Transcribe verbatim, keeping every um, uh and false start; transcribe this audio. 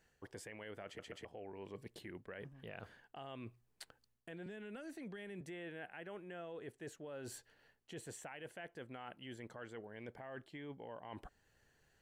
work the same way without changing the whole rules of the cube, right? Mm-hmm. Yeah. Um, and then another thing Brandon did, and I don't know if this was just a side effect of not using cards that were in the powered cube or on